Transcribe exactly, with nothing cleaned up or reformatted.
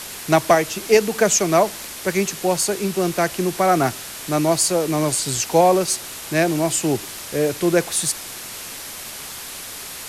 na parte educacional, para que a gente possa implantar aqui no Paraná, na nossa, nas nossas escolas, né, no nosso eh, todo o ecossistema.